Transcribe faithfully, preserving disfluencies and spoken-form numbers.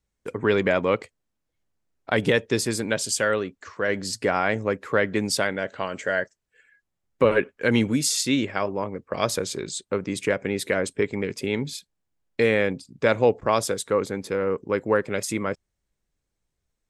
a really bad look. I get this isn't necessarily Craig's guy. Like, Craig didn't sign that contract. But, I mean, we see how long the process is of these Japanese guys picking their teams. And that whole process goes into, like, where can I see my